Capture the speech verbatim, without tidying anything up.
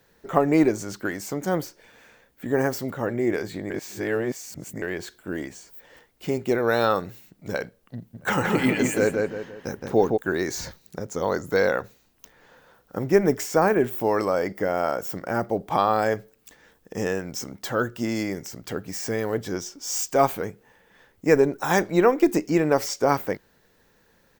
Carnitas is grease. Sometimes if you're gonna have some carnitas, you need a serious, serious grease. Can't get around that carnitas, that, that, that pork grease. That's always there. I'm getting excited for like uh, some apple pie and some turkey and some turkey sandwiches, stuffing. Yeah, then I, you don't get to eat enough stuffing.